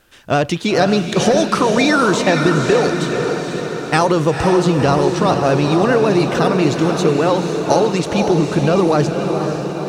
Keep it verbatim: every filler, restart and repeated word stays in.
Uh, to keep, I mean, whole careers have been built out of opposing Donald Trump. I mean, you wonder why the economy is doing so well? All of these people who couldn't otherwise